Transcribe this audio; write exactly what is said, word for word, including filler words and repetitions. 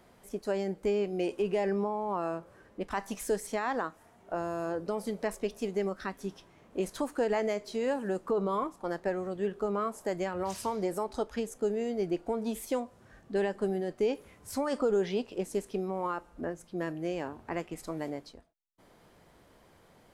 citoyenneté, mais également euh, les pratiques sociales euh, dans une perspective démocratique. Et il se trouve que la nature, le commun, ce qu'on appelle aujourd'hui le commun, c'est-à-dire l'ensemble des entreprises communes et des conditions de la communauté, sont écologiques, et c'est ce qui m'a amené à la question de la nature.